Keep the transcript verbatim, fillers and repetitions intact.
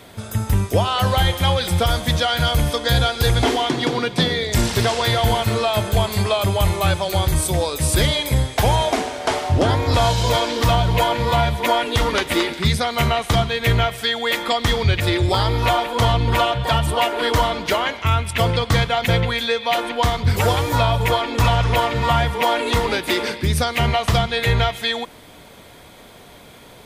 Well, right now it's time for join hands together and live in one unity. Because we are one love, one blood, one life, and one soul. Sing, come. One love, one blood, one life, one unity. Peace and understanding in a free community. One love, one blood, that's what we want. Join hands, come together, make we live as one. One love, one blood, one life, one unity. Peace and understanding in a free